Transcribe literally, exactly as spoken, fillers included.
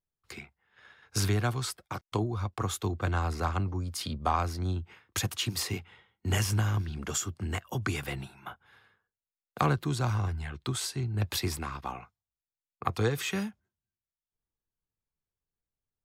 Zvědavost a touha prostoupená zahanbující bázní před čímsi neznámým, dosud neobjeveným. Ale tu zaháněl, tu si nepřiznával. A to je vše?